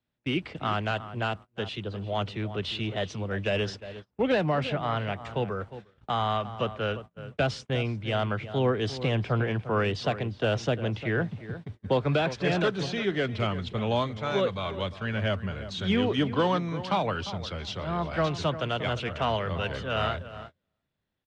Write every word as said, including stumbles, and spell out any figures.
speak. Uh, not not that she doesn't want to, but she had some laryngitis. We're going to have Marsha on in October. Uh, but the best thing beyond Marsha Floor is Stan Turner in for a second uh, segment here. Welcome back, Stan. It's good to see you again, Tom. It's been a long time, well, about, what, three and a half minutes. And you, you've grown taller since I saw you last I've grown year. something, not yeah. necessarily taller, okay, but... Uh, right.